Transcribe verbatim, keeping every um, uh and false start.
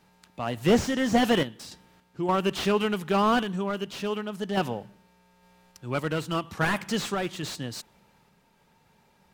By this it is evident who are the children of God and who are the children of the devil. Whoever does not practice righteousness